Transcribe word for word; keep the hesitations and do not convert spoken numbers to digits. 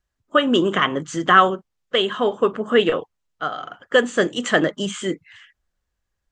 会敏感的知道背后会不会有呃更深一层的意思。